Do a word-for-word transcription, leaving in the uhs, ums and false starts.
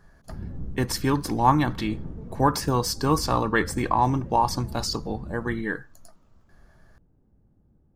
Its fields long empty, Quartz Hill still celebrates the Almond Blossom Festival every year.